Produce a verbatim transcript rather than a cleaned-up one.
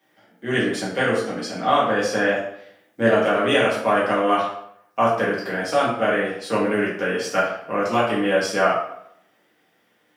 Yrityksen perustamisen A B C. Meillä on täällä vieraspaikalla Atte Rytkönen-Sandberg Suomen Yrittäjistä. Olet lakimies ja